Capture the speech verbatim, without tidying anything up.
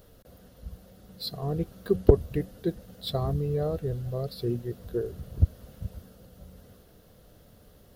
சாணிக்குப் பொட்டிட்டுச் சாமியார் என்பார் செய்கைக்கு